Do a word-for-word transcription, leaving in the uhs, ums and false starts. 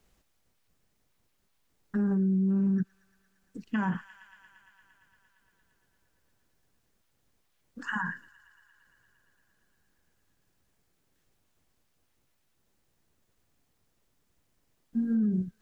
อืมค่ะค่ะอืม